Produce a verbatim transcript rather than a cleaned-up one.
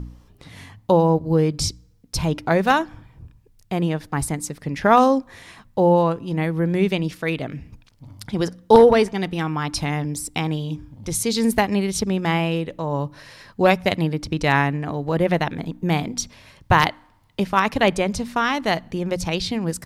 or would take over any of my sense of control, or, you know, remove any freedom. It was always going to be on my terms. Any decisions that needed to be made, or work that needed to be done, or whatever that me- meant. But if I could identify that the invitation was